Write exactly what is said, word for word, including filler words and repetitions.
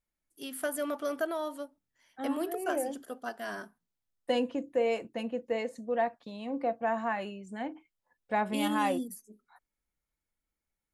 e fazer uma planta nova. É muito Ai, fácil de é. propagar. Tem que ter, tem que ter esse buraquinho que é para a raiz, né? Para vir a raiz. Isso.